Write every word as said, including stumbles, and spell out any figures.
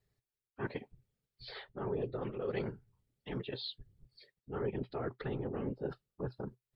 Okay, now we are done loading images. Now we can start playing around with them.